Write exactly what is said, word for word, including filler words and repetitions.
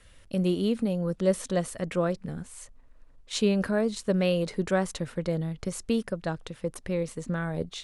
In the evening, with listless adroitness, she encouraged the maid who dressed her for dinner to speak of Doctor Fitzpierce's marriage,